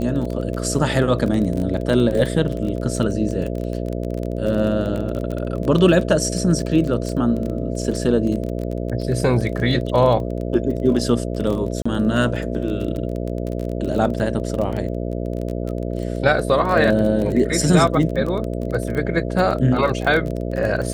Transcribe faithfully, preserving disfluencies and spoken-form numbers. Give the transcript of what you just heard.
يعني وقصتها حلوه كمان، يعني انا لعبتها للاخر، القصه لذيذه يعني. آه برضو لعبت اساسنز كريد لو تسمع عن السلسله دي، اساسنز كريد اه يوبي سوفت لو تسمع عنها. بحب ال... الالعاب بتاعتها بصراحه يعني. لا صراحه يعني آه اساسنز كريد لعبه حلوه، بس فكرتها م. انا مش حابب